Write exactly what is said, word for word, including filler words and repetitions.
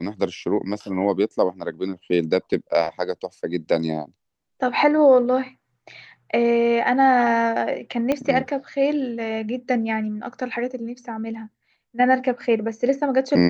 ونحضر الشروق مثلا وهو بيطلع واحنا راكبين الخيل، ده بتبقى حاجة تحفة جدا يعني. طب حلو والله. آه، انا كان نفسي مم. اركب خيل آه، جدا، يعني من اكتر الحاجات اللي نفسي اعملها ان انا اركب خيل، بس لسه ما جاتش مم.